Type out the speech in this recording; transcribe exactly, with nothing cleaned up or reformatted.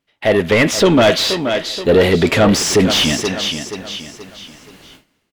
had advanced so much that it had become sentient.